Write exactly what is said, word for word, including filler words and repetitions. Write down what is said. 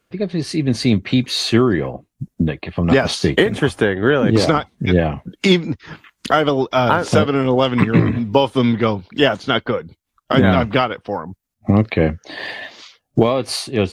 I think I've even seen Peeps cereal, Nick, if I'm not yes, mistaken. Interesting, really. Yeah, it's not. Yeah. Even I have a uh, seven and eleven year old, and both of them go, "Yeah, it's not good." I, yeah. I've got it for them. Okay. Well, it's, it's